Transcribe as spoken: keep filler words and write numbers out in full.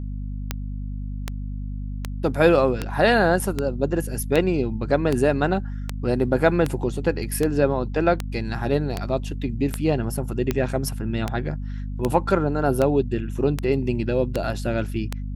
طب حلو قوي. حاليا انا لسه بدرس اسباني وبكمل زي ما انا، ويعني بكمل في كورسات الاكسل زي ما قلت لك. ان حاليا قطعت شوط كبير فيها، انا مثلا فاضل لي فيها خمسة في المية وحاجه. وبفكر ان انا ازود الفرونت اندنج ده وابدا اشتغل فيه.